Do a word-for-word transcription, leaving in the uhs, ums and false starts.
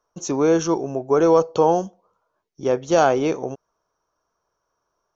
Ku munsi w'ejo umugore wa Tom yabyaye umwana